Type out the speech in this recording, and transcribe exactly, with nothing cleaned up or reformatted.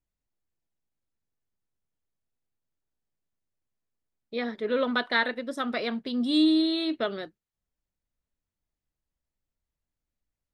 Ya, dulu lompat karet itu sampai yang tinggi banget.